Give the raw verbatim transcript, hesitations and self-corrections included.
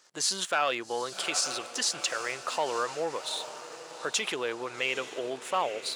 This is valuable in cases of dysentery and cholera morbus, particularly when made of old fowls.